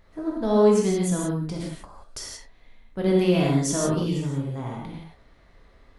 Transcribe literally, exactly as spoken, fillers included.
Philip had always been so difficult, but in the end so easily led.